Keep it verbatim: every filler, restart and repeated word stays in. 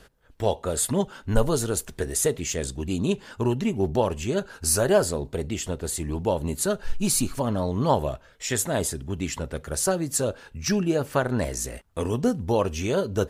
По-късно, на възраст петдесет и шест години, Родриго Борджия зарязал предишната си любовница и си хванал нова, шестнайсетгодишната красавица Джулия Фарнезе. Родът Борджия датира